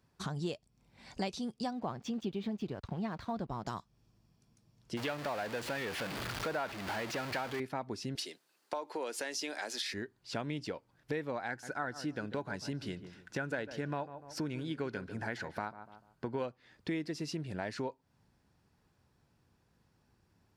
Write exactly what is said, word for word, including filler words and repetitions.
行业。来听央广经济之声记者童亚涛的报道。即将到来的三月份，各大品牌将扎堆发布新品，包括三星 S 十、小米九、vivo X 二十七 等多款新品将在天猫、苏宁易购等平台首发。不过，对于这些新品来说，